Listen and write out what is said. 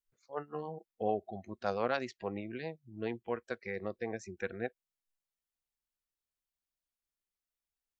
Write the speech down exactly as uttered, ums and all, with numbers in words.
teléfono o computadora disponible, no importa que no tengas internet.